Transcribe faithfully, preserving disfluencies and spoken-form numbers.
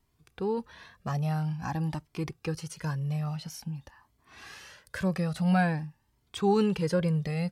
또 마냥 아름답게 느껴지지가 않네요 하셨습니다. 그러게요. 정말 좋은 계절인데